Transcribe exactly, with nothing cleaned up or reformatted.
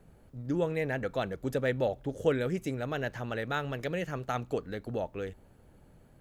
ด้วงเนี่ยนะเดี๋ยวก่อนเดี๋ยวกูจะไปบอกทุกคนแล้วที่จริงแล้วมันทำอะไรบ้างมันก็ไม่ได้ทำตามกฎเลยกูบอกเลย